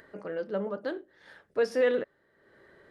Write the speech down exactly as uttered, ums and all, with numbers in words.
con los Longbottom, pues el